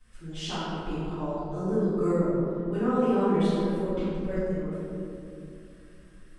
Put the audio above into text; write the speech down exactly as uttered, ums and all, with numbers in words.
from the shock of being called a little girl when all the honors for her fourteenth birthday were